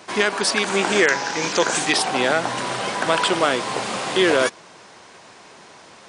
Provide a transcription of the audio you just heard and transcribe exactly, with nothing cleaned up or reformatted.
You have to see me here in Tokyo Disney, huh? Macho Mike. Here, uh,